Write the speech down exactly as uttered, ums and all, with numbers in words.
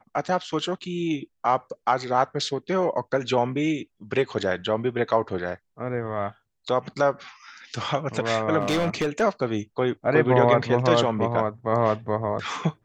अच्छा, आप सोचो कि आप आज रात में सोते हो और कल जॉम्बी ब्रेक हो जाए, जॉम्बी ब्रेकआउट हो जाए। अरे वाह। तो आप मतलब तो आप मतलब वाह वाह मतलब गेम वाह। खेलते हो आप कभी? कोई अरे कोई वीडियो गेम बहुत खेलते हो बहुत जॉम्बी का? बहुत बहुत बहुत।